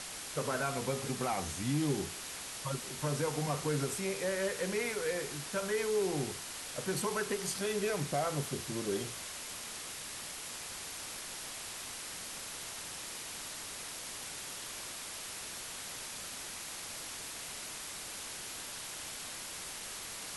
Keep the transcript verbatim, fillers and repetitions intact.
trabalhar no Banco do Brasil, fa- fazer alguma coisa assim, é, é é meio, é, tá meio, a pessoa vai ter que se reinventar no futuro aí.